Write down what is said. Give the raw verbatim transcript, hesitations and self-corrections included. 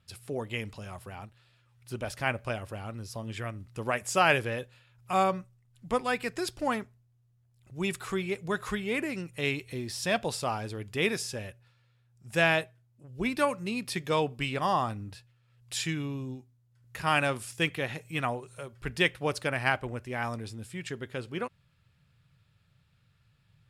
It's a four-game playoff round. It's the best kind of playoff round, as long as you're on the right side of it. Um, but like at this point, we've create we're creating a a sample size or a data set that we don't need to go beyond to kind of think, you know, uh, predict what's going to happen with the Islanders in the future, because we don't.